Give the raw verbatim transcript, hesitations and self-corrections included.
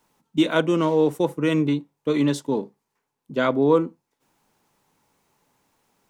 ɗi aduna o fof rendi to UNESCO. Jaabowol.